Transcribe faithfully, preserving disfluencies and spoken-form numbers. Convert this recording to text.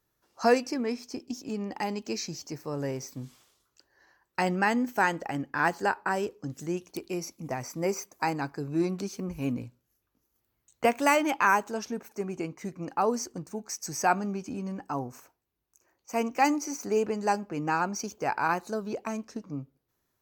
Heute möchte ich Ihnen eine Geschichte vorlesen. Ein Mann fand ein Adlerei und legte es in das Nest einer gewöhnlichen Henne. Der kleine Adler schlüpfte mit den Küken aus und wuchs zusammen mit ihnen auf. Sein ganzes Leben lang benahm sich der Adler wie ein Küken.